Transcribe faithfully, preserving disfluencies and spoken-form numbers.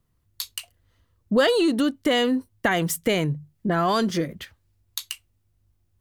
When you do ten times ten na hundred.